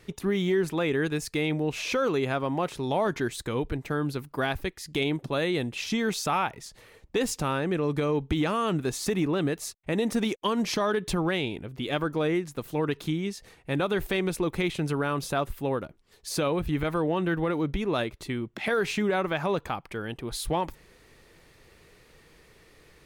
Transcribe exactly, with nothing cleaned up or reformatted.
Three years later, this game will surely have a much larger scope in terms of graphics, gameplay, and sheer size. This time, it'll go beyond the city limits and into the uncharted terrain of the Everglades, the Florida Keys, and other famous locations around South Florida. So, if you've ever wondered what it would be like to parachute out of a helicopter into a swamp